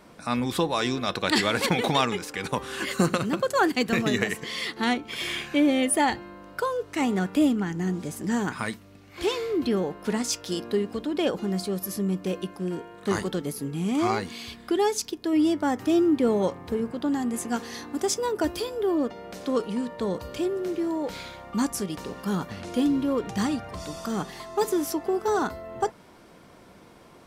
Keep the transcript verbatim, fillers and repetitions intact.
あの嘘は言うなとかって言われても困るんですけどそんなことはないと思います。いやいや、はい、えー、さあ今回のテーマなんですが、はい、天領倉敷ということでお話を進めていくということですね。はいはい、倉敷といえば天領ということなんですが、私なんか天領というと天領祭りとか天領太鼓とか、まずそこが